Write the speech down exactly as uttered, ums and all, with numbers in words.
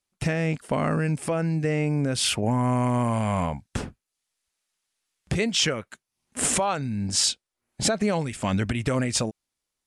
tank foreign funding the swamp. Pinchuk funds. He's not the only funder, but he donates a